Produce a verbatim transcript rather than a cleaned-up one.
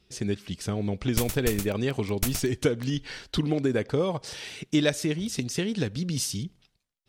C'est Netflix, hein. On en plaisantait l'année dernière, aujourd'hui c'est établi, tout le monde est d'accord. Et la série, c'est une série de la B B C